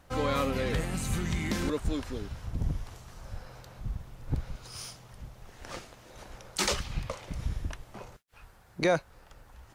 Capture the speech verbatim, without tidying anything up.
Go out of there. What a flu flu. Go.